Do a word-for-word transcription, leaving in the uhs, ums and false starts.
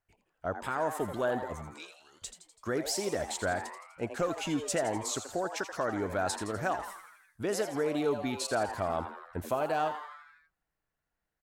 Our powerful blend of beetroot, grapeseed extract, and C O Q ten support your cardiovascular health. Visit radio beats dot com and find out